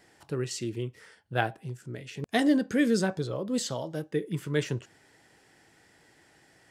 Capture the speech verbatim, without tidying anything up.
after receiving that information. And in the previous episode, we saw that the information